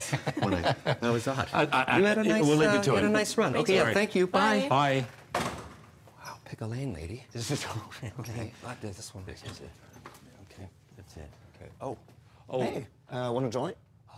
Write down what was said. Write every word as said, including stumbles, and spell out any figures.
when I, that was odd. I, I, you had a nice, we'll uh, you had a nice run. Okay, yeah, thank you. Bye. Bye. Bye. Wow, pick a lane, lady. This is okay. This one. This is it. Okay, that's it. Okay. Oh. Oh. Hey, uh, want a joint?